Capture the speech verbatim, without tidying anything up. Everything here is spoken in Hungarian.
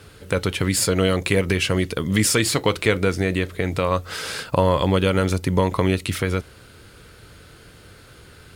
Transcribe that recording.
Tehát, hogyha visszajön olyan kérdés, amit vissza is szokott kérdezni egyébként a, a, a Magyar Nemzeti Bank, ami egy kifejezett